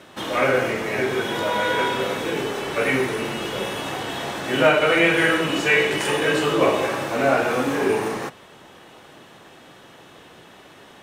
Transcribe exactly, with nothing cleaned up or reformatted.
மாணவர்களுக்கு எடுக்கிறதுக்கான இடத்துல வந்து பதிவு பண்ணி எல்லா கலைஞர்களும் செய்ய சொல்லுவாங்க. ஆனால் அதை வந்து